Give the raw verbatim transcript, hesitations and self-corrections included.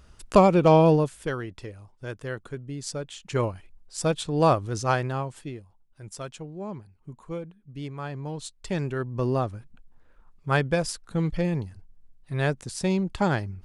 thought it all a fairy tale, that there could be such joy, such love as I now feel, and such a woman who could be my most tender beloved, my best companion, and at the same time